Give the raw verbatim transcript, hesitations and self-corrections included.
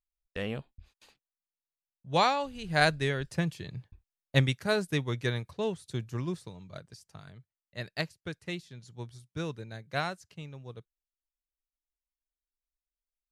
Daniel? While he had their attention, and because they were getting close to Jerusalem by this time, and expectations was building that God's kingdom would appear,